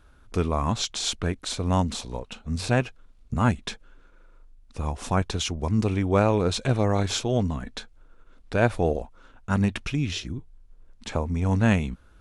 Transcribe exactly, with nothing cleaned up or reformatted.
The last spake Sir Launcelot, and said, Knight, thou fightest wonderly well as ever I saw knight. Therefore, an it please you, tell me your name.